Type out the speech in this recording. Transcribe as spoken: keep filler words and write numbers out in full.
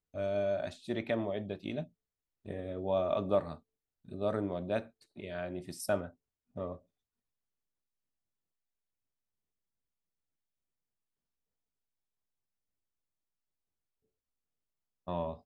آه، اشتري كام معدة تقيلة آه، واجرها. ايجار المعدات يعني في السماء. اه. اه.